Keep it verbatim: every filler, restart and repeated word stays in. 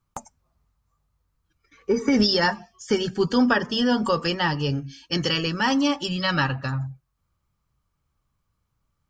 Ese día se disputó un partido en Copenhague entre Alemania y Dinamarca.